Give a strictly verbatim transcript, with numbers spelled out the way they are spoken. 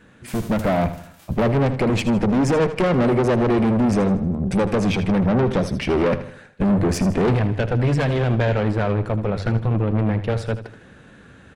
futnak a, a pluginekkel is, mint a dízelekkel, mert igazából régen dízel vett az is, akinek nem volt rá szüksége, legyünk őszintén. Igen, tehát a dízel nyilván berealizálódik abból a szempontból, hogy mindenki azt vett